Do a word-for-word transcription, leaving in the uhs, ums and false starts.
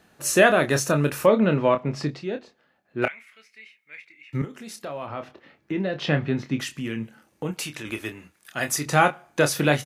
Cerda gestern mit folgenden Worten zitiert: Langfristig möchte ich möglichst dauerhaft in der Champions League spielen und Titel gewinnen. Ein Zitat, das vielleicht